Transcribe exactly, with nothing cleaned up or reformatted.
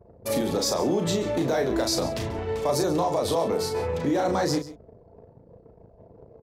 Desafios da saúde e da educação. Fazer novas obras, criar mais